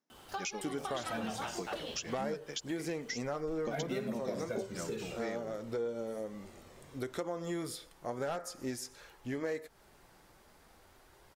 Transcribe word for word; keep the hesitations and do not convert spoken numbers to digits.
to the transport by using in another model, for example, uh, the, the common use of that is you make